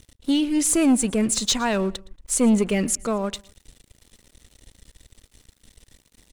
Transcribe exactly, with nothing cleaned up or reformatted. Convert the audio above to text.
He who sins against a child sins against God.